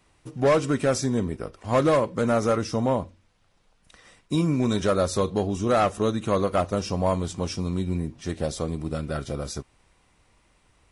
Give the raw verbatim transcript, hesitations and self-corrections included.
باج به کسی نمیداد. حالا به نظر شما این گونه جلسات با حضور افرادی که حالا قطعا شما هم اسمشون رو میدونید چه کسانی بودن در جلسه،